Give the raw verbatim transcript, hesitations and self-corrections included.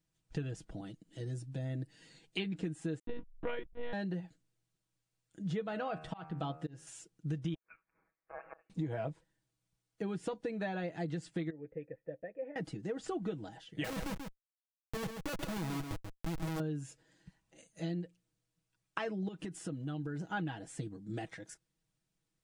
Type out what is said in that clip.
to this point. It has been inconsistent. Right. And Jim, I know I've talked about this, the D. You have. It was something that I, I just figured would take a step back. It had to. They were so good last year. Yeah. Was, and I look at some numbers. I'm not a sabermetrics